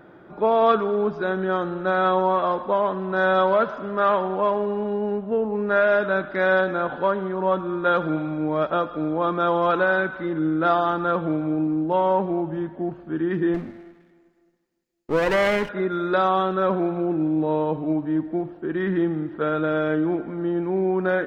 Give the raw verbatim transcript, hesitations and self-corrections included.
قالوا سمعنا وأطعنا واسمع وانظرنا لكان خيرا لهم وأقوم ولكن لعنهم الله بكفرهم ولكن لعنهم الله بكفرهم فلا يؤمنون